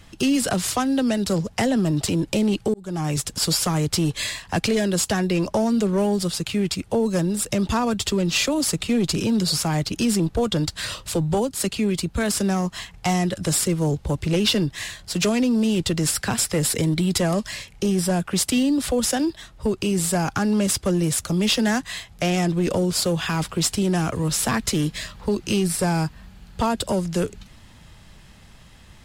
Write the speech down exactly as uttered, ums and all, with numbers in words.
is a fundamental element in any organized society. A clear understanding on the roles of security organs empowered to ensure security in the society is important for both security personnel and the civil population. So joining me to discuss this in detail is uh, Christine Forson, who is uh, UNMISS Police Commissioner, and we also have Christina Rosati, who is uh, part of the